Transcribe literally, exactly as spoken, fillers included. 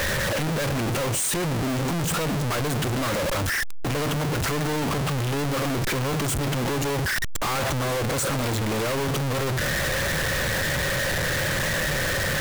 कई बार मिलता है उससे बिल्कुल उसका माइनस दुगना हो जाता है। मतलब तुम्हें पेट्रोल जो तुम ले अगर लेते हो तो उसमें तुमको जो आठ नौ या दस का माइलेज मिलेगा वो तुम अगर